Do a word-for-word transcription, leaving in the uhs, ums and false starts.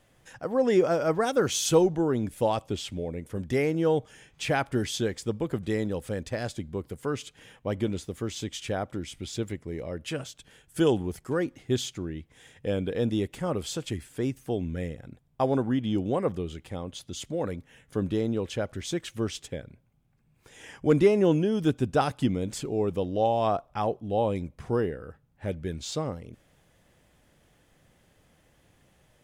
A really a, a rather sobering thought this morning from Daniel chapter six, the book of Daniel, fantastic book. The first, my goodness, the first six chapters specifically are just filled with great history and, and the account of such a faithful man. I want to read to you one of those accounts this morning from Daniel chapter six, verse ten. When Daniel knew that the document or the law outlawing prayer had been signed,